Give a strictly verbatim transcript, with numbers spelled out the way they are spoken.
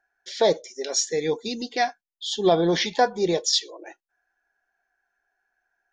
Effetti della stereochimica sulla velocità di reazione.